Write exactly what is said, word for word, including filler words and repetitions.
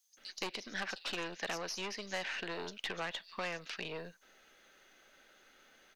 They didn't have a clue that I was using their flu to write a poem for you.